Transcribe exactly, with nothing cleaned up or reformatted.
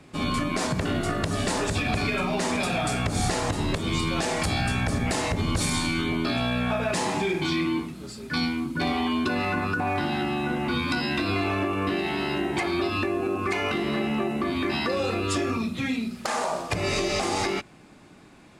Just try to get a whole cut on it. How about if we do it, G? Listen. One, two, three, four.